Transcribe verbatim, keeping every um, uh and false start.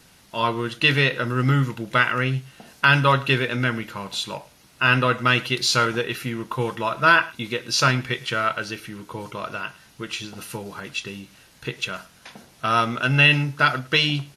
I would give it a removable battery, and I'd give it a memory card slot. And I'd make it so that if you record like that, you get the same picture as if you record like that, which is the full H D picture. Um, and then that would be